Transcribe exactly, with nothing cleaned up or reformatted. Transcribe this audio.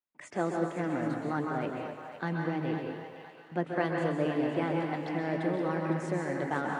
tells the cameras bluntly, I'm ready. But friends Elaine again and Tara Joel are concerned about